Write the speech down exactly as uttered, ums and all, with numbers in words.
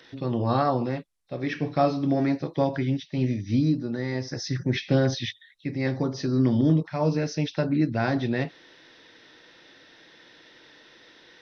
anual, né? Talvez por causa do momento atual que a gente tem vivido, né? Essas circunstâncias que têm acontecido no mundo causam essa instabilidade, né?